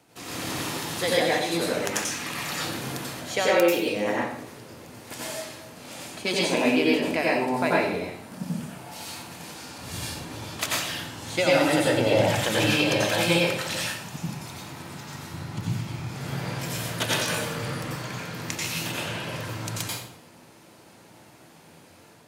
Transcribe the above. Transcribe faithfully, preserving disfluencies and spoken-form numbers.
再加积水，消于点，贴近小一点点，盖锅快一点。先用冷水一点，整一点，整一点。